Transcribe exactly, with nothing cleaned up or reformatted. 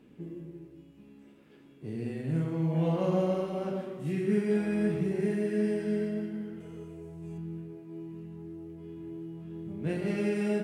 in what you hear. May